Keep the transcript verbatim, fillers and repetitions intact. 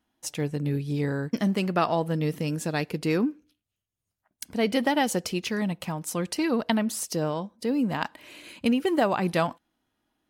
the new year and think about all the new things that I could do. But I did that as a teacher and a counselor too, and I'm still doing that. And even though I don't